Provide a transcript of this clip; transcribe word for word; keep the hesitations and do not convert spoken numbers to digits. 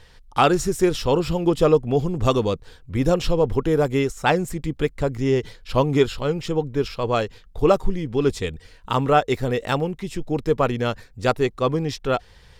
আরএসএসের সরসঙ্ঘচালক মোহন ভাগবত বিধানসভা ভোটের আগে সায়েন্স সিটি প্রেক্ষাগৃহে সঙ্ঘের স্বয়ংসেবকদের সভায় খোলাখুলি বলেছেন, আমরা এখানে এমন কিছু করতে পারি না যাতে কমিউনিস্টরা